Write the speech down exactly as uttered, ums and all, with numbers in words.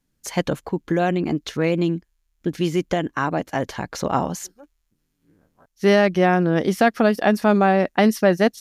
als Head of Coop Learning and Training. Und wie sieht dein Arbeitsalltag so aus? Sehr gerne. Ich sage vielleicht ein, zwei Mal ein, zwei Sätze